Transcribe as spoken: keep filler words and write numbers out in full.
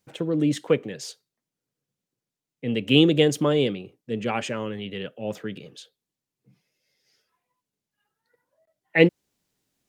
to release quickness in the game against Miami than Josh Allen, and he did it all three games. And